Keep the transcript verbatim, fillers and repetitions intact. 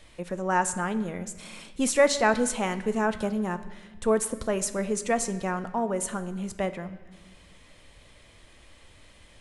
For the last nine years, he stretched out his hand without getting up towards the place where his dressing gown always hung in his bedroom.